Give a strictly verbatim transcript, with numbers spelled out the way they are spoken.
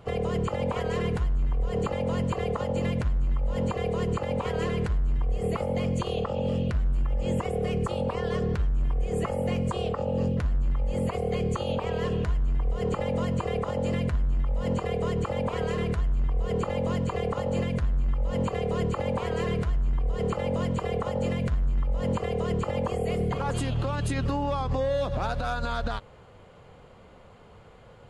Praticante do amor, a danada.